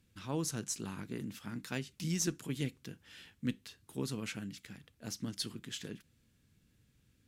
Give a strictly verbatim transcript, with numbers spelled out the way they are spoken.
Haushaltslage in Frankreich diese Projekte mit großer Wahrscheinlichkeit erstmal zurückgestellt.